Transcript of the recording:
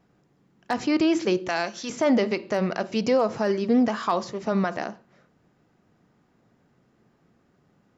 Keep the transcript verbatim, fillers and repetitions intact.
A few days later, he sent the victim a video of her leaving the house with her mother.